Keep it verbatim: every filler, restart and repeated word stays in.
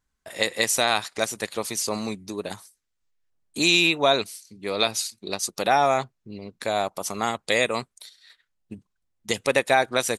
E- esas clases de CrossFit son muy duras. Y igual, yo las, las superaba, nunca pasó nada, pero después de cada clase